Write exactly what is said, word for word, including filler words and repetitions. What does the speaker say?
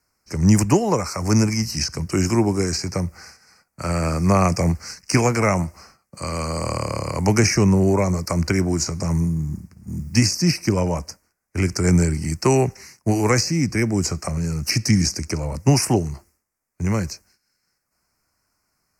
Не в долларах, а в энергетическом. То есть, грубо говоря, если там э, на там, килограмм э, обогащенного урана там требуется там, десять тысяч киловатт электроэнергии, то у России требуется там, четыреста киловатт. Ну, условно. Понимаете?